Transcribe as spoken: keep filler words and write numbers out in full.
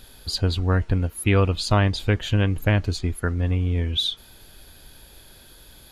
has worked in the field of science fiction and fantasy for many years.